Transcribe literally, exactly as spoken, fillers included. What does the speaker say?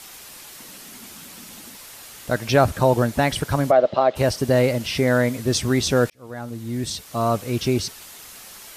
Doctor Jeff Kulgren, thanks for coming by the podcast today and sharing this research around the use of H A C